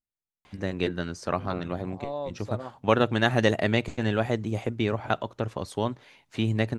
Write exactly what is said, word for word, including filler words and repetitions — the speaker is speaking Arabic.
جدا جدا الصراحة ان الواحد ممكن اه يشوفها. بصراحة. وبرضك من احد الاماكن الواحد يحب يروحها اكتر في اسوان، في هناك